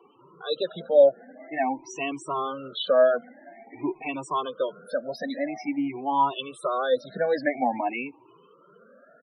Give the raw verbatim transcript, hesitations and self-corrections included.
I get people, you know, Samsung, Sharp, Panasonic, they'll, we'll send you any T V you want, any size. You can always make more money.